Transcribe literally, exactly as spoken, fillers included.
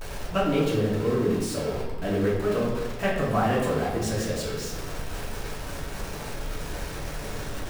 but nature never really so, and Rick Brittle had provided for Rapid successors.